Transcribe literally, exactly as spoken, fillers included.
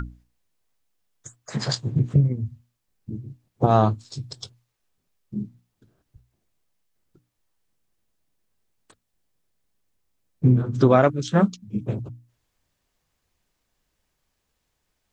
हाँ। दोबारा पूछना।